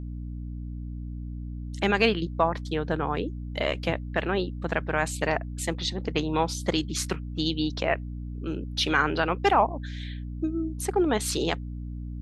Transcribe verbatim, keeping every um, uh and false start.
e magari li portino da noi, eh, che per noi potrebbero essere semplicemente dei mostri distruttivi che mh, ci mangiano, però mh, secondo me sì,